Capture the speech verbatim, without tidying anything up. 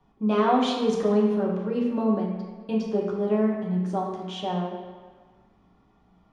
Now she is going for a brief moment into the glitter and exalted show.